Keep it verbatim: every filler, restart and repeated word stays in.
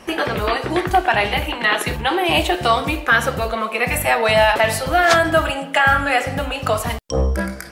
Cuando me voy justo para ir al gimnasio, no me he hecho todos mis pasos, porque como quiera que sea voy a estar sudando, brincando y haciendo mil cosas.